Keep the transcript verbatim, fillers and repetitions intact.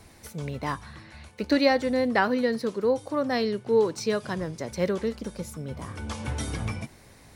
있습니다. 빅토리아주는 나흘 연속으로 코로나십구 지역 감염자 제로를 기록했습니다.